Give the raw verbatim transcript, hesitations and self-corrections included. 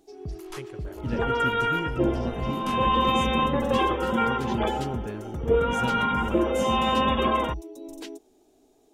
Il a été brièvement marié à l'actrice pornographique d'origine hollandaise Zara White.